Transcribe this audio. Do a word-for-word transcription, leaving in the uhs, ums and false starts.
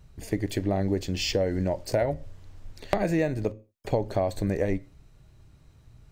figurative language and show, not tell. That is the end of the podcast on the A